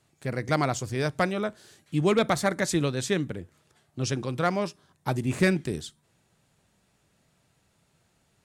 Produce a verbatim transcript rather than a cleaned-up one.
que reclama la sociedad española, y vuelve a pasar casi lo de siempre. Nos encontramos a dirigentes